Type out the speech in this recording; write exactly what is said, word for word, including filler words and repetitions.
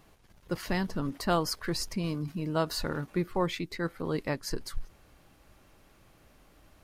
The Phantom tells Christine he loves her before she tearfully exits.